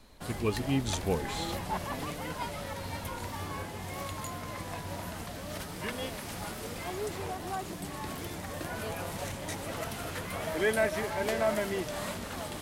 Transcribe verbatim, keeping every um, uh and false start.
It was Eve's voice. خلينا خلينا مميت